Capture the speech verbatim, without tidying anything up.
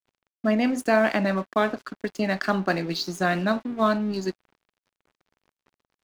My name is Dara and I'm a part of Cupertino Company, which designed number one music